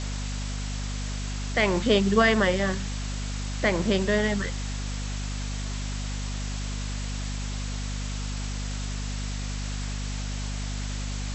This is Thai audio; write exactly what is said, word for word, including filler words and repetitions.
แต่งเพลงด้วยไหมอ่ะแต่งเพลงด้วยได้ไหม